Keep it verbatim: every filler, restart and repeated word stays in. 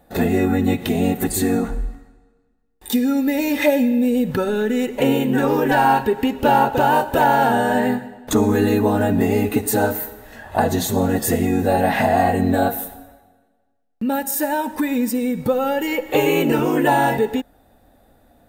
Play it when you're game for two. You may hate me, but it ain't no lie, baby, bye bye bye. Don't really wanna make it tough, I just wanna tell you that I had enough. Might sound crazy, but it ain't no lie, baby.